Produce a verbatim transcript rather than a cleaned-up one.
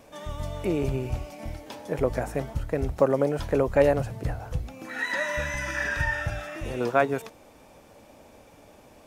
y es lo que hacemos, que por lo menos que lo que haya no se pierda. El gallo es